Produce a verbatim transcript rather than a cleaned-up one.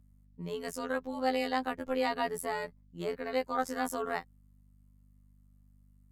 நீங்க சொல்ற பூ விலையெல்லாம் கட்டுப்படி ஆகாது சார். ஏற்கனவே குறைச்சுதான் சொல்றேன்.